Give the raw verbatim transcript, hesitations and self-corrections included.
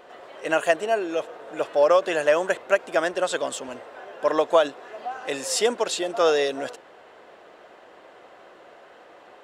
En Argentina los, los porotos y las legumbres prácticamente no se consumen, por lo cual el cien por ciento de nuestra